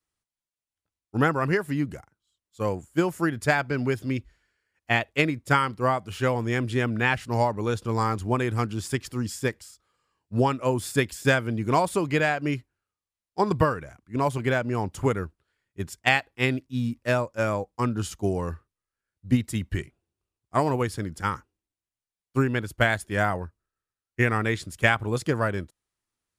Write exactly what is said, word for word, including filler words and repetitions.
Remember, I'm here for you guys. So feel free to tap in with me at any time throughout the show on the M G M National Harbor listener lines, one eight hundred six three six one oh six seven. You can also get at me on the Bird app. You can also get at me on Twitter. It's at N E L L underscore B T P. I don't want to waste any time. Three minutes past the hour here in our nation's capital. Let's get right into it.